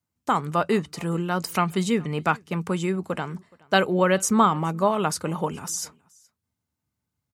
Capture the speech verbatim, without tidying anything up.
Mattan var utrullad framför Junibacken på Djurgården, där årets mammagala skulle hållas.